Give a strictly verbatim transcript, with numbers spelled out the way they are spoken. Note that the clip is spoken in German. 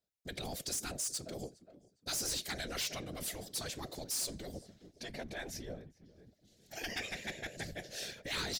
mit Laufdistanz zum Büro. Das ist, ich kann in einer Stunde mit Flugzeug mal kurz zum Büro. Dekadenz hier. Ja, ich